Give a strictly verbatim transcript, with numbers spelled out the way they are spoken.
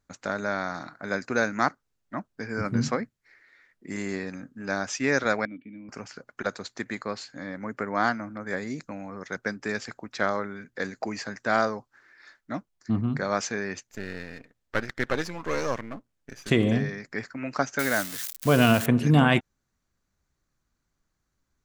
hasta la, a la altura del mar, ¿no? Desde donde Ujú. soy. Y el- la sierra, bueno, tiene otros platos típicos eh, muy peruanos, ¿no? De ahí, como de repente has escuchado el, el cuy saltado, ¿no? Que Ujú. a base de este, pare- que parece un roedor, ¿no? Es Sí. este, que es como un hámster grande. Bueno, en Es Argentina muy, hay